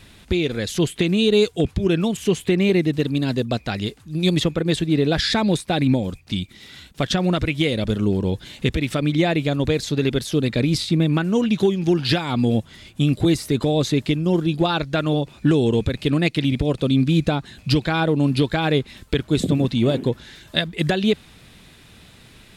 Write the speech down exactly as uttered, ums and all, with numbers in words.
per sostenere oppure non sostenere determinate battaglie. Io mi sono permesso di dire lasciamo stare i morti, facciamo una preghiera per loro e per i familiari che hanno perso delle persone carissime, ma non li coinvolgiamo in queste cose che non riguardano loro, perché non è che li riportano in vita giocare o non giocare per questo motivo. Ecco, eh, e da lì è